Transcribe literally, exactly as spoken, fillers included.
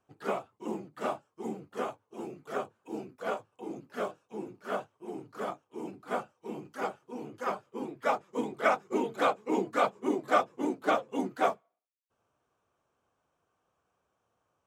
Unka, unka, unka, unka, unka, unka, unka, unka, unka, unka, unka, unka, unka, unka, unka, unka, unka, unka.